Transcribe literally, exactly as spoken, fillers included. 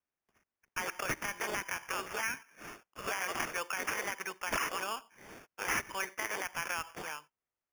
al costat de la capella hi ha els locals de l'agrupació Escolta de la parròquia.